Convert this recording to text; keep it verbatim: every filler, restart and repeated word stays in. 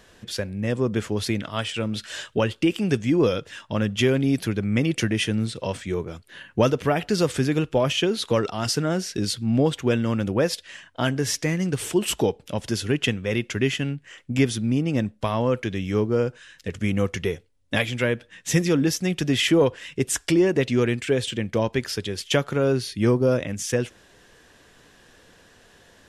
and never-before-seen ashrams while taking the viewer on a journey through the many traditions of yoga. While the practice of physical postures called asanas is most well known in the West, understanding the full scope of this rich and varied tradition gives meaning and power to the yoga that we know today. Action Tribe, since you're listening to this show, it's clear that you are interested in topics such as chakras, yoga, and self